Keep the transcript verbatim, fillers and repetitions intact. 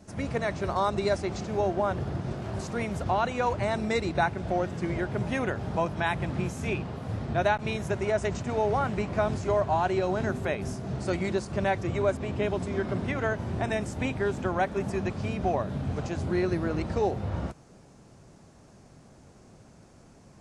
Speed Connection on the S H two oh one streams audio and MIDI back and forth to your computer, both Mac and P C. Now that means that the S H two oh one becomes your audio interface. So you just connect a U S B cable to your computer and then speakers directly to the keyboard, which is really, really cool.